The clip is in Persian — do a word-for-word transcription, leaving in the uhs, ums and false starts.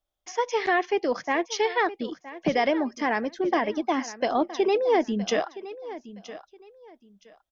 وسط حرف دختر چه حقی؟ پدر محترمتون برای دست به آب که نمیاد اینجا.